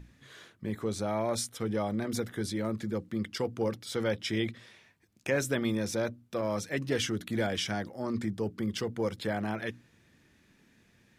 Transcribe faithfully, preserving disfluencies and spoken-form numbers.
Méghozzá azt, hogy a Nemzetközi Antidoping Csoport Szövetség kezdeményezett az Egyesült Királyság antidoping csoportjánál egy